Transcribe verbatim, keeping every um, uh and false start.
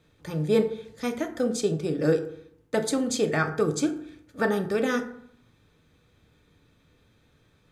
thành viên khai thác công trình thủy lợi, tập trung chỉ đạo tổ chức, vận hành tối đa